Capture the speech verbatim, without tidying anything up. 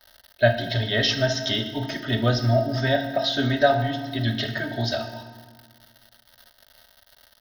La pie-grièche masquée occupe les boisements ouverts parsemés d'arbustes et de quelques gros arbres.